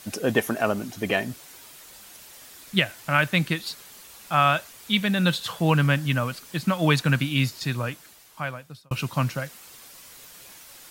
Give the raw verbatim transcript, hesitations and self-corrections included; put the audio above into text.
a different element to the game. Yeah, and I think it's uh, even in a tournament, you know, it's it's not always going to be easy to like highlight the social contract.